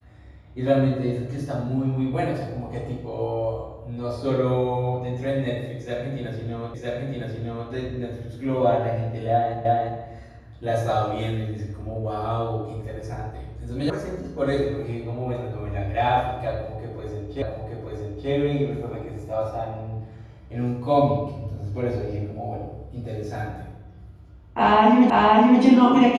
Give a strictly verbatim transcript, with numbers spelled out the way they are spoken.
Y realmente dicen que está muy, muy bueno, o sea, como que tipo, no solo dentro de Netflix de Argentina, sino de Argentina, sino de Netflix global, la gente la, la, la ha estado viendo y dice como, wow, qué interesante. Entonces me llama por eso, porque como bueno, novela gráfica, como que puede ser chévere, como que puede ser chévere, y recuerda que se está basada en, en un cómic, entonces por eso dije como, bueno, interesante. Ay, ay, oye, no, mira